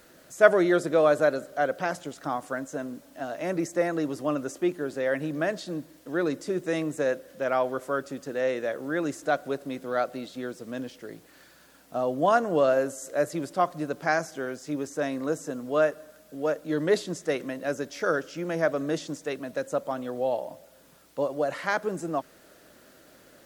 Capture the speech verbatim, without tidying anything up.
Several years ago, I was at a, at a pastor's conference, and uh, Andy Stanley was one of the speakers there, and he mentioned really two things that, that I'll refer to today that really stuck with me throughout these years of ministry. Uh, one was, as he was talking to the pastors, he was saying, listen, what, what your mission statement as a church, you may have a mission statement that's up on your wall, but what happens in the